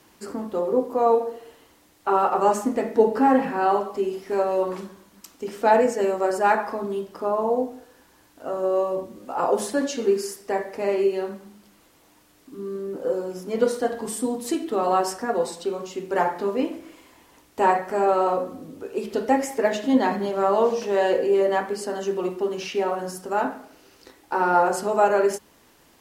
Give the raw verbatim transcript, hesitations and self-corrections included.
schnutou rukou a, a vlastne tak pokarhal tých, tých farizejov a zákonníkov a osvedčili z takej z nedostatku súcitu a láskavosti voči bratovi, tak ich to tak strašne nahnevalo, že je napísané, že boli plní šialenstva a zhovárali sa.